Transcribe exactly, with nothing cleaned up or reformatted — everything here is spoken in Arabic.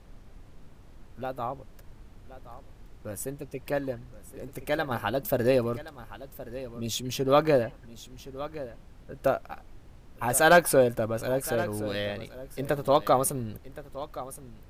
لا ده عبط. لا ده عبط. بس انت بتتكلم انت بتتكلم عن حالات فرديه برضه، مش مش الوجه ده، مش مش الوجه ده. انت هسألك سؤال، طب هسألك سؤال، ويعني انت تتوقع مثلا انت تتوقع مثلا